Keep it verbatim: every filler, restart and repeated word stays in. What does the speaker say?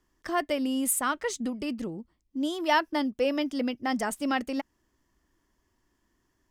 ಖಾತೆಲಿ ಸಾಕಷ್ಟ್ ದುಡ್ಡಿದ್ರೂ ನೀವ್ಯಾಕ್ ನನ್ ಪೇಮೆಂಟ್ ಲಿಮಿಟ್‌ನ ಜಾಸ್ತಿ ಮಾಡ್ತಿಲ್ಲ?